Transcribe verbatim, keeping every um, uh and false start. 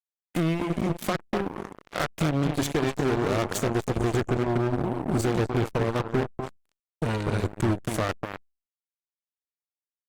E, de facto, há aqui muitas características. Há a questão da estratégia, como o Zé já tinha falado há pouco, que, de facto,